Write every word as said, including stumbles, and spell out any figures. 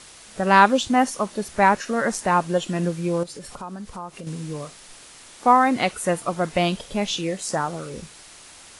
The lavishness of this bachelor establishment of yours is common talk in New York, far in excess of a bank cashier's salary.